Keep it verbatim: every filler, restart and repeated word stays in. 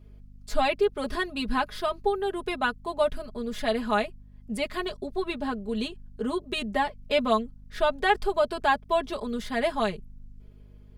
ছয়টি প্রধান বিভাগ সম্পূর্ণরূপে বাক্য গঠন অনুসারে হয়, যেখানে উপবিভাগগুলি রূপবিদ্যা এবং শব্দার্থগত তাৎপর্য অনুসারে হয়।